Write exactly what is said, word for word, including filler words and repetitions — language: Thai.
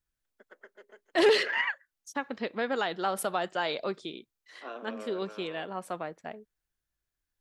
ช่างมันเถอะไม่เป็นไรเราสบายใจโอเคอ่นั่นคือโอเคาแล้วเราสบายใจ